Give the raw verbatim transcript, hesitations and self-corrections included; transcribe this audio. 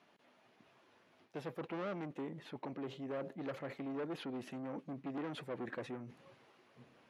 Desafortunadamente, su complejidad y la fragilidad de su diseño impidieron su fabricación.